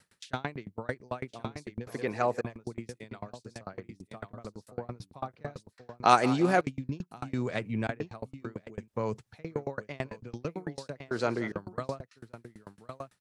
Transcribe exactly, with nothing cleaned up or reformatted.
shined a bright light on significant health inequities in our society. We've talked about it before on this podcast. Uh, and you have a unique view at United Health Group with both payor and delivery sectors under your umbrella.